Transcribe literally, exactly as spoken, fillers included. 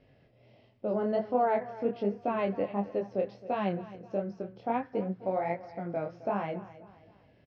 But when the four x switches sides, it has to switch signs, so I'm subtracting four x from both sides.